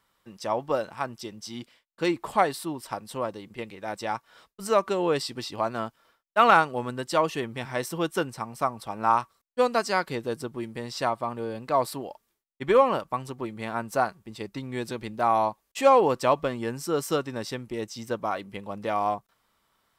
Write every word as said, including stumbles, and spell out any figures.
脚本和剪辑可以快速产出来的影片给大家，不知道各位喜不喜欢呢？当然，我们的教学影片还是会正常上传啦，希望大家可以在这部影片下方留言告诉我，也别忘了帮这部影片按赞，并且订阅这个频道哦。需要我脚本颜色设定的，先别急着把影片关掉哦。